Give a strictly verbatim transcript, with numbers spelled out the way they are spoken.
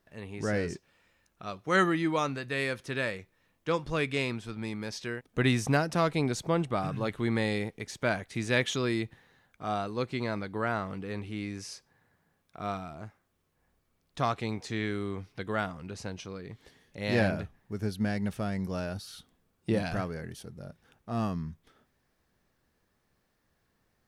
And he right. says, uh, where were you on the day of today? Don't play games with me, mister. But he's not talking to SpongeBob like we may expect. He's actually uh, looking on the ground, and he's uh, talking to the ground, essentially. And yeah, with his magnifying glass. Yeah. You probably already said that. Um,